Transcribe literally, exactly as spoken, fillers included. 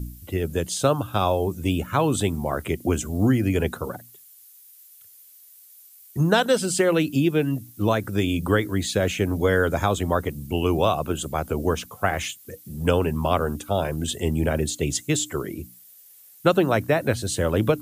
that somehow the housing market was really going to correct. Not necessarily even like the Great Recession where the housing market blew up. It was about the worst crash known in modern times in United States history. Nothing like that necessarily, but